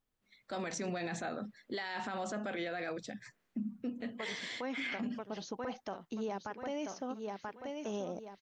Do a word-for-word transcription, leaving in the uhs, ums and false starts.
Comerse un buen asado. La famosa parrillada gaucha. Por supuesto, por supuesto. Y aparte de eso, eh,